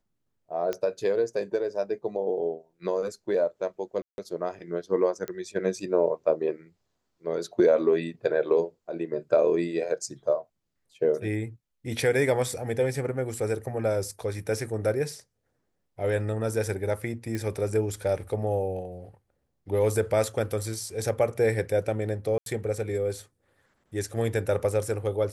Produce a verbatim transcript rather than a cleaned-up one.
Ah, está chévere, está interesante como no descuidar tampoco al personaje, no es solo hacer misiones, sino también no descuidarlo y tenerlo alimentado y ejercitado. Chévere. Sí. Y chévere, digamos, a mí también siempre me gustó hacer como las cositas secundarias. Habían unas de hacer grafitis, otras de buscar como huevos de Pascua. Entonces, esa parte de G T A también en todo siempre ha salido eso. Y es como intentar pasarse el juego al